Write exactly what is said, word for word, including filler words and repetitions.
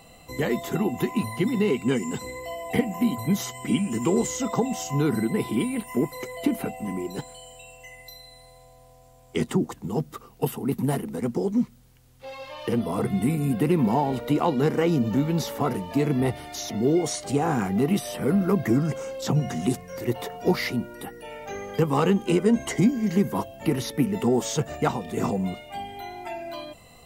Jeg trodde ikke mine egne øyne. En liten spilledåse kom snurrende helt bort til føttene mine. Jeg tok den opp og så litt nærmere på den. Den var nydelig malt i alle regnbuens farger med små stjerner i sølv og gull som glitret og skinte. Det var en eventyrlig vakker spilledåse jeg hadde i hånden.